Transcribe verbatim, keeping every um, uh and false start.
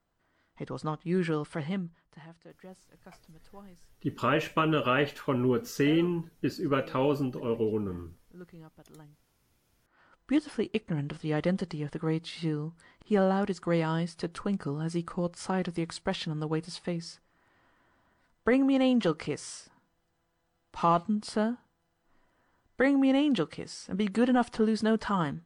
It was not usual for him to have to address a customer twice. Die Preisspanne reicht von nur zehn bis über tausend Euronen. Looking up at length. Beautifully ignorant of the identity of the great Jules, he allowed his grey eyes to twinkle as he caught sight of the expression on the waiter's face. "Bring me an angel kiss." "Pardon, sir?" "Bring me an angel kiss, and be good enough to lose no time."